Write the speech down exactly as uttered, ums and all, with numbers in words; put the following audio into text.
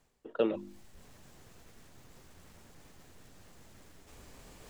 القمة.